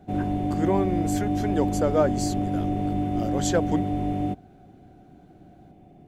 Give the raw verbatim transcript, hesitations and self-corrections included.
그런 슬픈 역사가 있습니다. 러시아 본